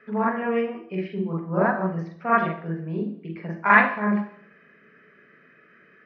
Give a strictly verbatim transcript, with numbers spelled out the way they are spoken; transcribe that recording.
wondering if you would work on this project with me because I can't